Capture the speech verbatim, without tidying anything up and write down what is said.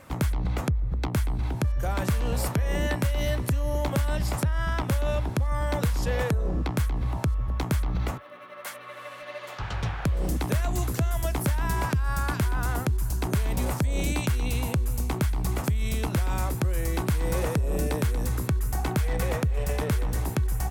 'Cause you're spending too much time upon the shelf. There will come a time when you feel, feel like breaking.